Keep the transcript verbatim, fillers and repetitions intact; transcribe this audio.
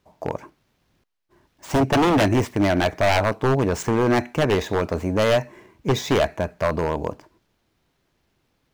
akkor. Szinte minden hisztinél megtalálható, hogy a szülőnek kevés volt az ideje, és sietette a dolgot.